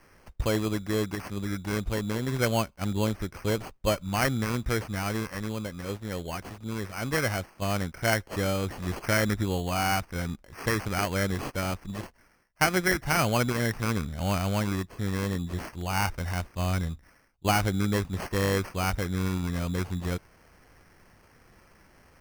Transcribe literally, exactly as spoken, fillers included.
play really good, get some really good gameplay, mainly because I want, I'm going for clips, but my main personality, anyone that knows me or watches me, is I'm there to have fun and crack jokes and just try to make people laugh and say some outlandish stuff and just have a great time. I want to be entertaining. I want, I want you to tune in and just laugh and have fun and laugh at me make mistakes, laugh at me, you know, making jokes.